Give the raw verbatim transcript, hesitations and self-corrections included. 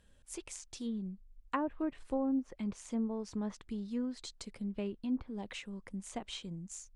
sixteen. Outward forms and symbols must be used to convey intellectual conceptions.